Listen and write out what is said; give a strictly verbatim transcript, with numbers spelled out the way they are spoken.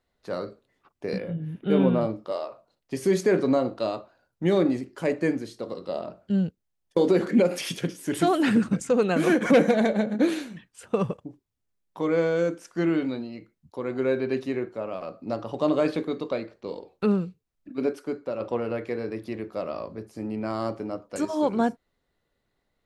ちゃって、うんでもなうんんか自炊してるとなんか妙に回転寿司とかがうん。ちょうどよくなってきたりするっそうなの、すよね。そうなの。そう。これ作るのにこれぐらいでできるから、なんか他の外食とか行くと、うん。自分で作ったらこれだけでできるから別になーってなったりすそう、る。